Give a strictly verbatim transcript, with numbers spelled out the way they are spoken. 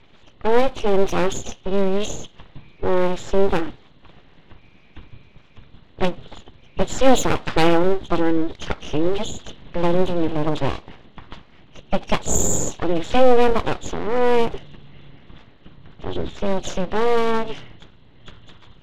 iTunes experience will see that. It, it sees that crown that I'm touching, just blending a little bit. It gets on your finger, but that's alright. Doesn't feel too bad.